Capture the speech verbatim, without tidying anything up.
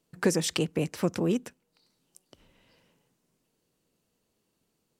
közös képét, fotóit.